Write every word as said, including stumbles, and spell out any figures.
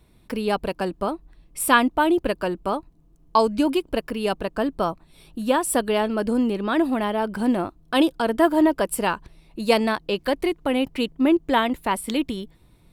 क्रियाप्रकल्प, सांडपाणी प्रकल्प, औद्योगिक प्रक्रिया प्रकल्प या सगळ्यांमधून निर्माण होणारा घन आणि अर्धघन कचरा यांना एकत्रितपणे ट्रीटमेंट प्लांट फॅसिलिटी